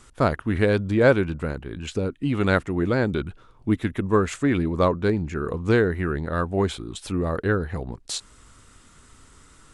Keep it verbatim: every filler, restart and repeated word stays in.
In fact, we had the added advantage that even after we landed, we could converse freely without danger of their hearing our voices through our air helmets.